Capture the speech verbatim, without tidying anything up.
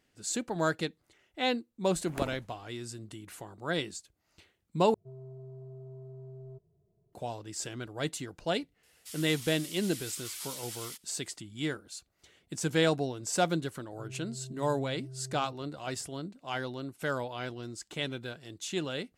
the supermarket, and most of what I buy is indeed farm-raised. Most quality salmon right to your plate, and they have been in the business for over sixty years. It's available in seven different origins: Norway, Scotland, Iceland, Ireland, Faroe Islands, Canada, and Chile.